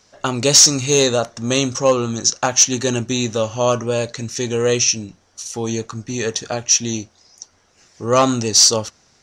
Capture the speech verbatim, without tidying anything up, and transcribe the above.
I'm guessing here that the main problem is actually going to be the hardware configuration for your computer to actually run this software.